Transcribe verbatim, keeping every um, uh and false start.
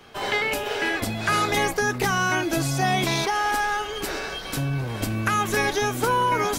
I miss the conversation. I'm searching for a